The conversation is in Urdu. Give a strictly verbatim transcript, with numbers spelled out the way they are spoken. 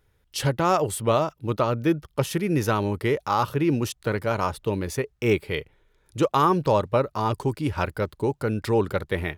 چھٹا عصبہ متعدد قشری نظاموں کے آخری مشترکہ راستوں میں سے ایک ہے جو عام طور پر آنکھوں کی حرکت کو کنٹرول کرتے ہیں۔